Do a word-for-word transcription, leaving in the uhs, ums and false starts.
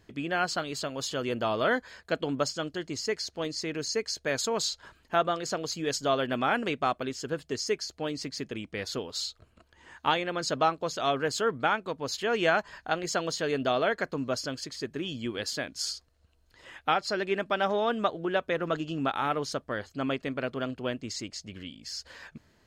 Pinas ang isang Australian dollar, katumbas ng thirty-six point zero six pesos, habang isang U S dollar naman may papalit sa fifty-six point six three pesos. Ayon naman sa bangko sa Reserve Bank of Australia, ang isang Australian dollar katumbas ng sixty-three U S cents. At sa lagay ng panahon, maulap pero magiging maaraw sa Perth na may temperaturang twenty-six degrees.